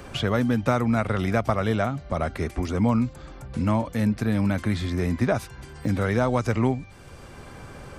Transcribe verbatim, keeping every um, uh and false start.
se va a inventar una realidad paralela para que Puigdemont no entre en una crisis de identidad. En realidad, Waterloo